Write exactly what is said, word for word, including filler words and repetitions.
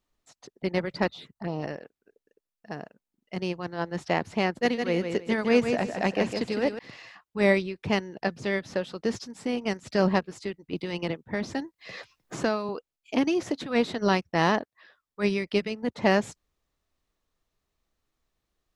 they never touch uh, uh, anyone on the staff's hands. Anyway, there are ways, I, I guess, to do it where you can observe social distancing and still have the student be doing it in person. So any situation like that where you're giving the test